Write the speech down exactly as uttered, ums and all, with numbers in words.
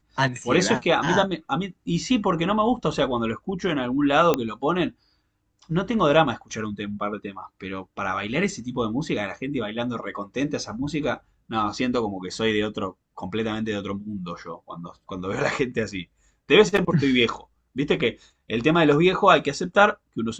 Por eso es Ansiedad. que a mí Ah, también, a mí, y sí, porque no me gusta, o sea, cuando lo escucho en algún lado que lo ponen, no tengo drama de escuchar un, te- un par de temas, pero para bailar ese tipo de música, la gente bailando recontenta esa música, no, siento como que soy de otro, completamente de otro mundo yo, cuando, cuando veo a la gente así. Debe ser porque estoy viejo. Viste que el tema de los viejos hay que aceptar que uno se